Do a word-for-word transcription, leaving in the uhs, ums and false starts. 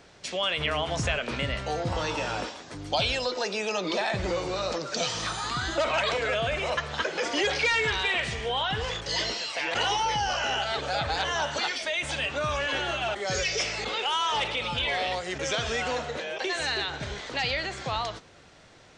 One and you're almost at a minute. Oh my God. Why you look like you're gonna gag him? Are you really? You can't even finish one? Ah! Put your face in it. No, no, no. You got it. Ah, I can hear it. Oh, he, is that legal? No, no, no. No, you're disqualified.